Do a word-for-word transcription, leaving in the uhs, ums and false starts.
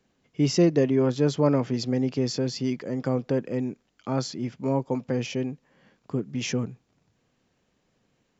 he said that it was just one of his many cases he encountered and asked if more compassion could be shown